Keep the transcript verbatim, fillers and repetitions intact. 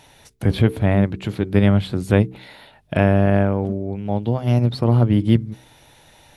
تكتشفها، يعني بتشوف الدنيا ماشية ازاي. آه والموضوع يعني بصراحة بيجيب